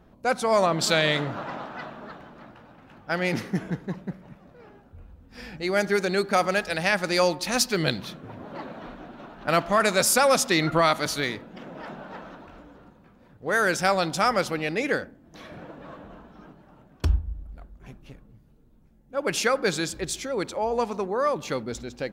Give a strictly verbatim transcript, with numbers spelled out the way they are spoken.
That's all I'm saying. I mean, he went through the New Covenant and half of the Old Testament, and a part of the Celestine prophecy. Where is Helen Thomas when you need her? No, I can't. No, but show business, it's true. It's all over the world, show business technology.